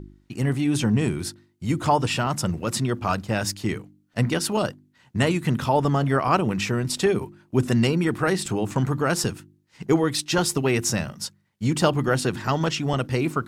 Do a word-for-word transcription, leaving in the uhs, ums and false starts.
Interviews or news, you call the shots on what's in your podcast queue. And guess what? Now you can call them on your auto insurance too with the Name Your Price tool from Progressive. It works just the way it sounds. You tell Progressive how much you want to pay for